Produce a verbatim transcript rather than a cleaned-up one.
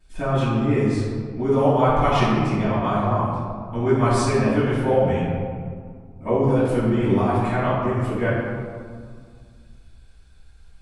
Thousand years, with all my passion eating out my heart, and with my sin ever before me. Oh, that for me life cannot bring forget.